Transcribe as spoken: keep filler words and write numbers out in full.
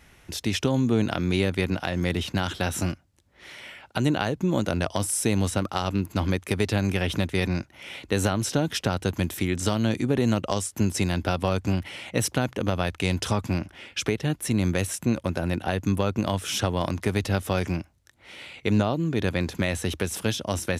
Die Sturmböen am Meer werden allmählich nachlassen. An den Alpen und an der Ostsee muss am Abend noch mit Gewittern gerechnet werden. Der Samstag startet mit viel Sonne, über den Nordosten ziehen ein paar Wolken. Es bleibt aber weitgehend trocken. Später ziehen im Westen und an den Alpen Wolken auf, Schauer und Gewitter folgen. Im Norden wird der Wind mäßig bis frisch Ostwest